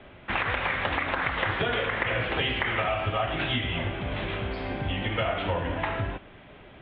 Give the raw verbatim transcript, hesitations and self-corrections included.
Second best face mask that I can give you. You can vouch for me.